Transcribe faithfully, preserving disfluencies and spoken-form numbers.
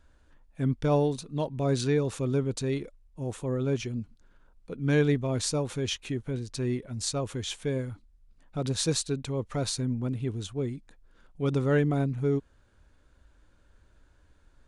impelled not by zeal for liberty or for religion, but merely by selfish cupidity and selfish fear, had assisted to oppress him when he was weak, were the very men who,